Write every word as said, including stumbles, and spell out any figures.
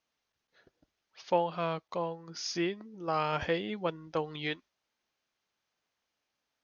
放下鋼線拿起運動員